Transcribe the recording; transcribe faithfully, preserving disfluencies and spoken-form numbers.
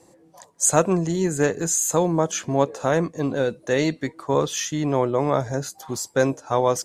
Suddenly there is so much more time in a day because she no longer has to spend hours